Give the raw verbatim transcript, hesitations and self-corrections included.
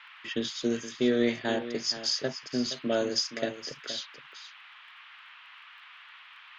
The theory had its acceptance by the skeptics.